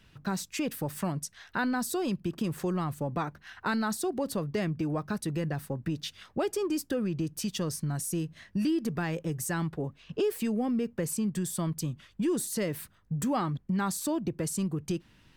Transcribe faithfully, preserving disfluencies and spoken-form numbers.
waka straight for front, and na so im pikin follow am for back, and na so both of them dey waka together for beach. Wetin this story dey teach us na say lead by example. If you wan make person do something, you sef do am, na so the person go take